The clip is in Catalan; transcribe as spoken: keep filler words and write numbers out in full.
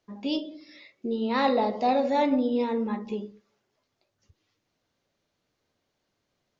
Ni a la tarda ni al matí.